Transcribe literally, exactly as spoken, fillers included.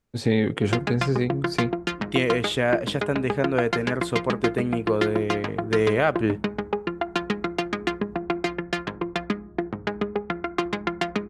Sí, que yo pensé, sí, sí. Tie- ya, ya están dejando de tener soporte técnico de, de Apple.